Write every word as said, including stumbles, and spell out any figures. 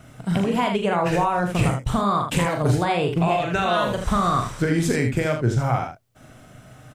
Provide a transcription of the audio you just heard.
And we had to get our water from a pump camp out of the lake. We had oh, to no. climb the pump. So you're saying camp is hot?